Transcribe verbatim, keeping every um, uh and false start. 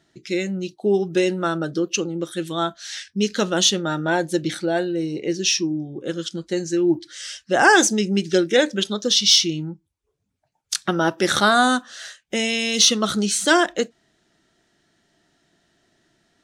כן, ניכור בין מעמדות שונים בחברה, מי קבע שמעמד זה בכלל איזשהו ערך שנותן זהות, ואז מתגלגלת בשנות ה-שישים, המהפכה אה, שמכניסה את